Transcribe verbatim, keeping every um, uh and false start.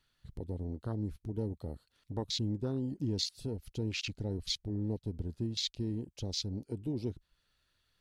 podarunkami w pudełkach. Boxing Day jest w części krajów wspólnoty brytyjskiej czasem dużych